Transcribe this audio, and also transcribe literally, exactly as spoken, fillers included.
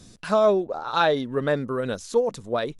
How I remember in a sort of way,